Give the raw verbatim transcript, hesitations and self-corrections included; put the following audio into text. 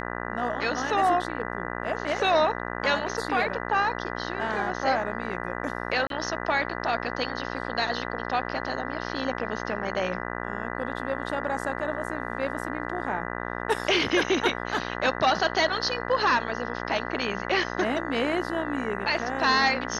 Não, eu não sou. É desse tipo. É mesmo? Sou. Eu ah, não mentira. suporto toque, juro ah, pra você. Para, amiga. Eu não suporto toque. Eu tenho dificuldade com toque até da minha filha, pra você ter uma ideia. Ah, quando eu te ver, eu vou te abraçar. Eu quero você ver você me empurrar. Eu posso até não te empurrar, mas eu vou ficar em crise. É mesmo, amiga? Faz Caramba. parte.